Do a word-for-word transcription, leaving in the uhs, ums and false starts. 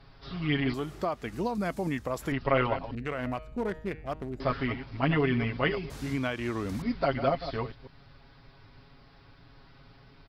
И результаты. Главное помнить простые правила. Играем от скорости, от высоты. Маневренные бои игнорируем. И тогда все.